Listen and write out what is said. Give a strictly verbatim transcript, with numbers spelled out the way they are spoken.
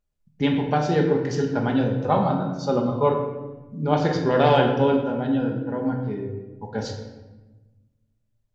tiempo pasa, yo creo que es el tamaño del trauma, ¿no? Entonces, a lo mejor no has explorado del todo el tamaño del trauma que ocasiona.